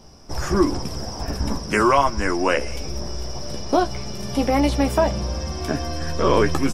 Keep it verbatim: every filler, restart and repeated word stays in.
Crew. They're on their way. Look, he bandaged my foot. Oh, it was